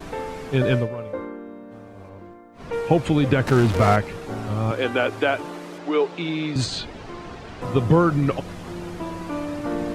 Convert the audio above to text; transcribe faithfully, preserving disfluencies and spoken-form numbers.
in, in the running. Um, hopefully Decker is back, uh, and that, that will ease the burden